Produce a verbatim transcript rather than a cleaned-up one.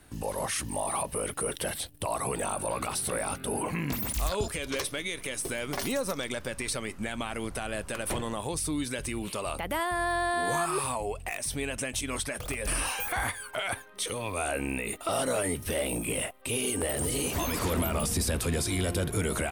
Boros marha pörköltet, tarhonyával a gasztrojától. Hm. Ahó, kedves, megérkeztem. Mi az a meglepetés, amit nem árultál el telefonon a hosszú üzleti út alatt? Tadám! Wow, eszméletlen csinos lettél. Giovanni, aranypenge, kéne né? Amikor már azt hiszed, hogy az életed örökre